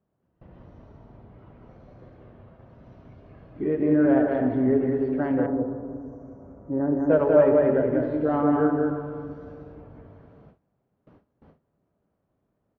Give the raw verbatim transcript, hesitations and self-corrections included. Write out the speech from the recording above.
Good interaction here. They're just trying to, you know, settle away. They've got to be stronger.